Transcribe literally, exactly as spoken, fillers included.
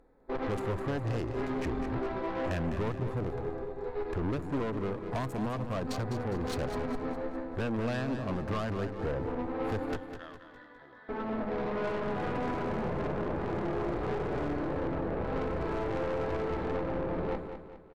but for Fred Hays, Junior and Gordon Phillippe to lift the orbiter off a modified seven forty-seven, then land on the dry lake bed fifty.